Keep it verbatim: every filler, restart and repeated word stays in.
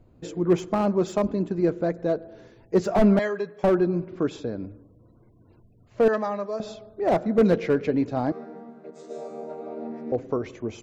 would respond with something to the effect that it's unmerited pardon for sin. Fair amount of us, yeah, if you've been to church any time, we'll first respond.